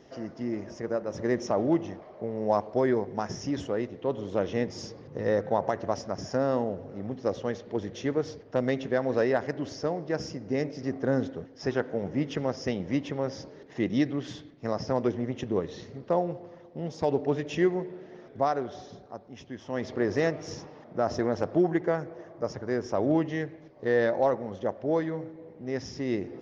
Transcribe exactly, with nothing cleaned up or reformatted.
de Secretaria da Secretaria de Saúde, com o apoio maciço aí de todos os agentes, é, com a parte de vacinação e muitas ações positivas. Também tivemos aí a redução de acidentes de trânsito, seja com vítimas, sem vítimas, feridos, em relação a dois mil e vinte e dois. Então, um saldo positivo, várias instituições presentes, da Segurança Pública, da Secretaria de Saúde, é, órgãos de apoio, nesse